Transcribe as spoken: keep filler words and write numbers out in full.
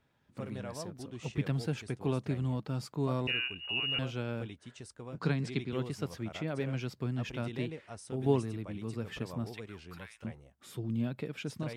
Opýtam sa špekulatívnu otázku, ale že ukrajinskí piloti sa cvičia a vieme, že Spojené štáty povolili vývoz ef šestnásť. Sú nejaké ef šestnásť